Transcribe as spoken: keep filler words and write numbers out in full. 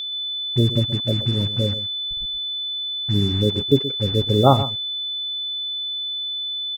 Think of something like a negative, a little laugh.